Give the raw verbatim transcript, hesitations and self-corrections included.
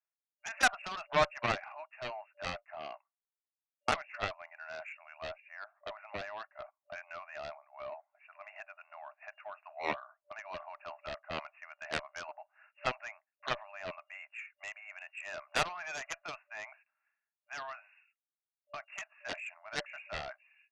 This episode is brought to you by Hotels dot com. I was traveling internationally last year. I was in Mallorca. I didn't know the island well. I said, let me head to the north, head towards the water. Let me go on Hotels dot com and see what they have available. Something preferably on the beach, maybe even a gym. Not only did I get those things, there was a kids session with exercise